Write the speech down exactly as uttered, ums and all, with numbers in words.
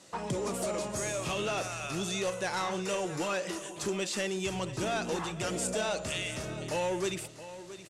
Do it for the real. Hold up, Uzi off that I don't know what. Too much Henny in my gut, O G got me stuck. Already